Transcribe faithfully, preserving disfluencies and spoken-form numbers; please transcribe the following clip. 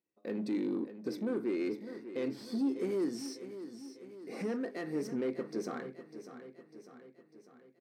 and do this movie, and he is him and his makeup design.